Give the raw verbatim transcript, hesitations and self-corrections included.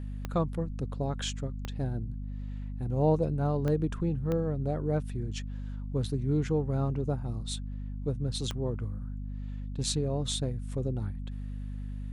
comfort the clock struck ten, and all that now lay between her and that refuge was the usual round of the house with Missus Wardour, to see all safe for the night.